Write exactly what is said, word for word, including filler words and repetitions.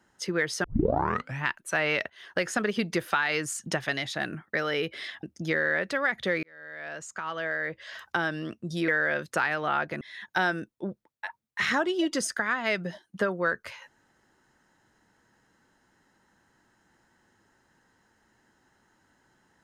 to wear so many hats. I like somebody who defies definition, really. You're a director, you're a scholar, um, you're of dialogue. And um, how do you describe the work?